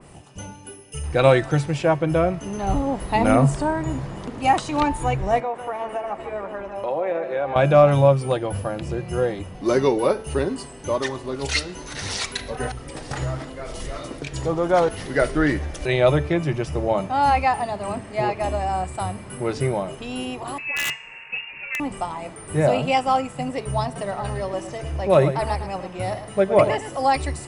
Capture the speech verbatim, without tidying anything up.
Got all your Christmas shopping done? No, I haven't no? started. Yeah, she wants like Lego Friends. I don't know if you've ever heard of those. Oh yeah, yeah. My daughter loves Lego Friends. They're great. Lego what? Friends? Daughter wants Lego Friends? Okay. Go, go, go. We got three. Any other kids or just the one? Uh, I got another one. Yeah, I got a uh, son. What does he want? He... Well, only five. Yeah. So he has all these things that he wants that are unrealistic. Like, well, I'm not going to be able to get. Like what? This electric